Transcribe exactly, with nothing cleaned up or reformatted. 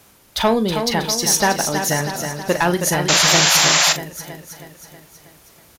Ptolemy attempts to stab Alexander, but Alexander prevents him.